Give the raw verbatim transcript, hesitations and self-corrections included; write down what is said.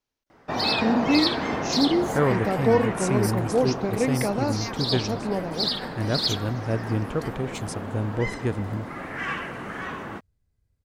Urdin, zuriz eta gorri koloreko bost errenkadaz osatua dago. And after them had the interpretations of them both given him.